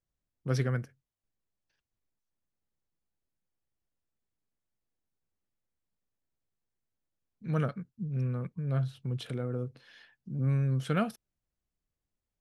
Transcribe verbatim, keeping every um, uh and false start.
básicamente. Bueno, no, no es mucha, la verdad. Mm, suena